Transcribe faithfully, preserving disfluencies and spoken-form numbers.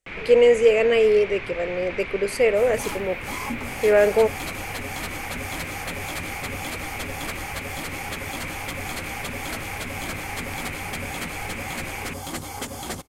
Quienes llegan ahí de que van de crucero, así como que van con...